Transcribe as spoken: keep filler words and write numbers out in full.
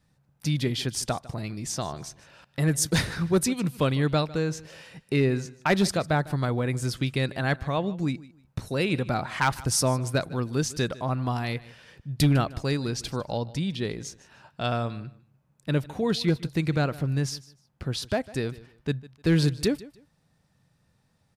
D J should stop playing these songs. And it's what's even funnier about this is I just got back from my weddings this weekend, and I probably played about half the songs that were listed on my do not playlist for all D Js. Um, and of course, you have to think about it from this perspective. That there's a diff-